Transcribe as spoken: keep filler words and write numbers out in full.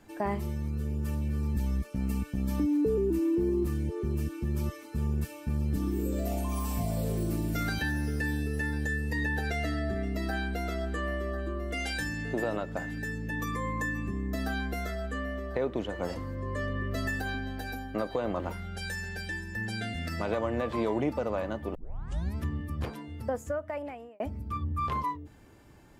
काय? तुझा नकार. ठेव तुझ्याकडे. नकोय मला. माझ्या म्हणण्याची एवढी पर्वा आहे ना तुला? तसं काही नाहीये.